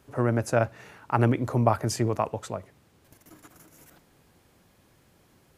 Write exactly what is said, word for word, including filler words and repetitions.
perimeter, and then we can come back and see what that looks like.